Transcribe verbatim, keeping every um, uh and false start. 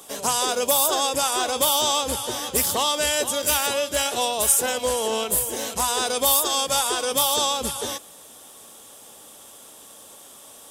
ارباب ارباب ای خامت قلد آسمون ارباب ارباب